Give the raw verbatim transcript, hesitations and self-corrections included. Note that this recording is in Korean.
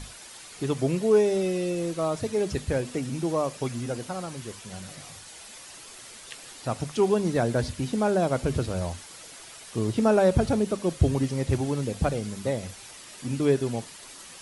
그래서 몽고회가 세계를 제패할 때 인도가 거의 유일하게 살아남은 지역 중에 하나예요. 자, 북쪽은 이제 알다시피 히말라야가 펼쳐져요. 그 히말라야 팔천 미터급 봉우리 중에 대부분은 네팔에 있는데 인도에도 뭐